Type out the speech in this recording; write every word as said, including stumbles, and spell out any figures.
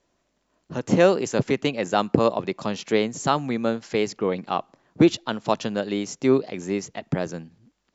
Her tale is a fitting example of the constraints some women faced growing up which unfortunately still exist at present